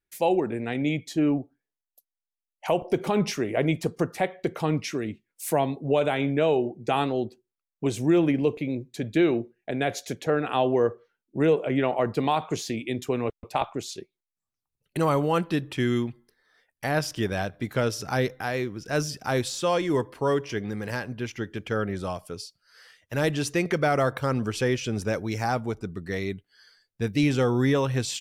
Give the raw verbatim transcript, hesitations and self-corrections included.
forward, and I need to help the country. I need to protect the country from what I know Donald was really looking to do, and that's to turn our real, you know, our democracy into an autocracy. You know, I wanted to ask you that because I, I was, as I saw you approaching the Manhattan District Attorney's office, and I just think about our conversations that we have with the brigade, that these are real historic